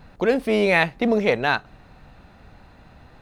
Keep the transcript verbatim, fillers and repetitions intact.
กูเล่นฟรีไงที่มึงเห็นน่ะ